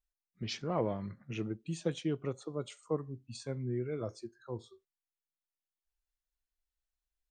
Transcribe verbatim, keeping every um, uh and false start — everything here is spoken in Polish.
Myślałam, żeby pisać i opracować w formie pisemnej relacje tych osób.